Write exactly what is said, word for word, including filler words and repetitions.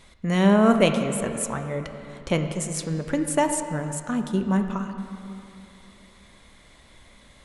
No, thank you, said the swineherd. Ten kisses from the princess, or else I keep my pot.